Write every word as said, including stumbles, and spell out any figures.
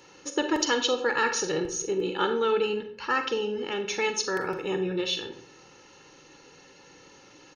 the potential for accidents in the unloading, packing, and transfer of ammunition.